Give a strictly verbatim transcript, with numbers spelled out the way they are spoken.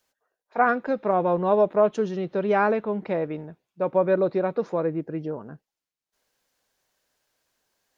Frank prova un nuovo approccio genitoriale con Kevin, dopo averlo tirato fuori di prigione.